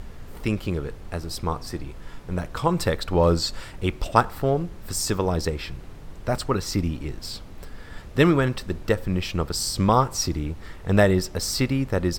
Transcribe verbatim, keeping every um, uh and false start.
thinking of it as a smart city. And that context was a platform for civilization. That's what a city is. Then we went into the definition of a smart city, and that is a city that is